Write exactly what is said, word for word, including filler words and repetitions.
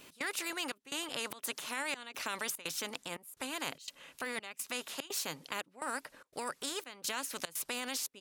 You're dreaming of being able to carry on a conversation in Spanish for your next vacation, at work, or even just with a Spanish speaker.